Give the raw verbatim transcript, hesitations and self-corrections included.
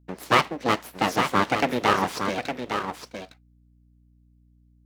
zweiten Platz der sofortige Wiederaufstieg.